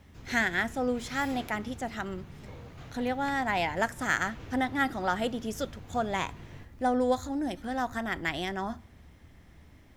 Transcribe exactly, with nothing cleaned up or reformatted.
หาโซลูชันในการที่จะทำเขาเรียกว่าอะไรอะรักษาพนักงานของเราให้ดีที่สุดทุกคนแหละเรารู้ว่าเขาเหนื่อยเพื่อเราขนาดไหนอะเนาะ